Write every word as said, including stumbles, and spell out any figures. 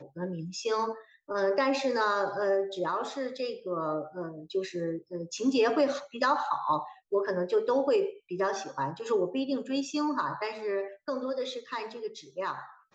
的明星。呃，但是呢，呃，只要是这个，呃，就是呃情节会好比较好，我可能就都会比较喜欢。就是我不一定追星哈，但是更多的是看这个质量。